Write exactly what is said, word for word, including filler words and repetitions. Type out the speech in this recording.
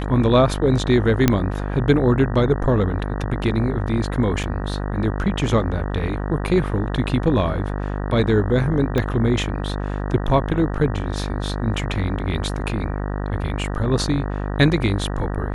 on the last Wednesday of every month had been ordered by the Parliament at the beginning of these commotions, and their preachers on that day were careful to keep alive, by their vehement declamations, the popular prejudices entertained against the king, against prelacy, and against popery.